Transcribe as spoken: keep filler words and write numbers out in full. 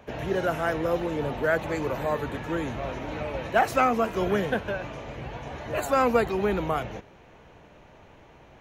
compete at a high level and you know, graduate with a Harvard degree. That sounds like a win. That sounds like a win to my book.